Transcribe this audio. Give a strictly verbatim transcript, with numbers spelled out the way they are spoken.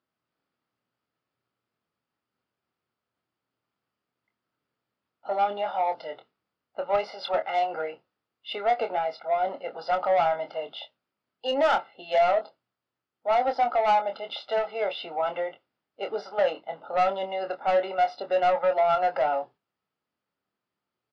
Helena halted. The voices were angry. She recognized one. It was Uncle Armitage. "Enough!" he yelled. Why was Uncle Armitage still here, she wondered. It was late, and Polognia knew the party must have been over long ago.